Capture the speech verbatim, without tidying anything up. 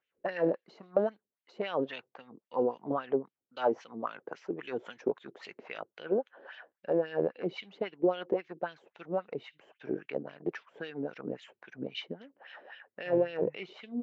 Eee, şimdi ben şey alacaktım ama malum Dyson markası biliyorsun çok yüksek fiyatları. Eee, eşim şeydi bu arada evi ben süpürmem, eşim süpürür genelde. Çok sevmiyorum ev süpürme işini. Eee, eşim